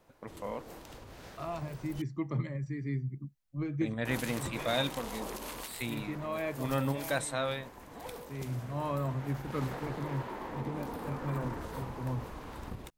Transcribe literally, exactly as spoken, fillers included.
por favor. Ah, sí, discúlpame, sí, sí. Primero y principal, porque si sí, sí, no uno nunca sabe. Sí, no, no, discúlpame, déjame, déjame, déjame, déjame, déjame,